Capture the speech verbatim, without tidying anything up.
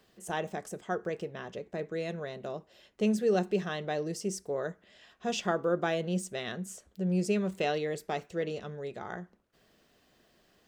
Side Effects of Heartbreak and Magic by Brienne Randall, Things We Left Behind by Lucy Score, Hush Harbor by Anise Vance, The Museum of Failures by Thrity Umrigar.